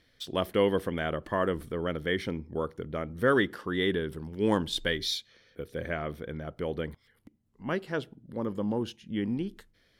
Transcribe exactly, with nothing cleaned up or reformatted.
left over from that are part of the renovation work they've done. Very creative and warm space that they have in that building. Mike has one of the most unique